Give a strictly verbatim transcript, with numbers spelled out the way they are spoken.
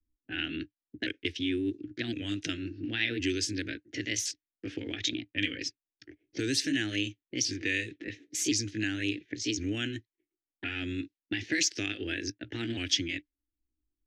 Um, but if you don't want them, why would you listen to, to this before watching it? Anyways, so this finale, this is the, the season finale for season one. Um, my first thought was, upon watching it,